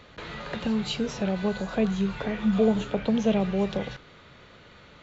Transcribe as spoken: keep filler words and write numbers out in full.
когда учился работал ходил как бомж потом заработал